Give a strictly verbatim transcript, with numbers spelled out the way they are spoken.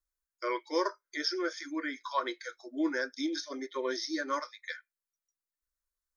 El corb és una figura icònica comuna dins la mitologia nòrdica.